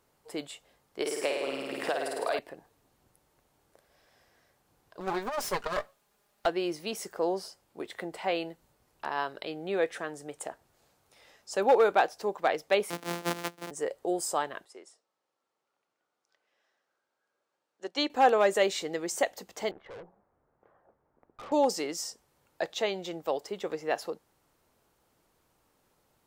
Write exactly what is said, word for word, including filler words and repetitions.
voltage this gate will be closed or open. And what we've also got are these vesicles which contain um, a neurotransmitter. So what we're about to talk about is basically all synapses. The depolarization, the receptor potential, causes a change in voltage. Obviously that's what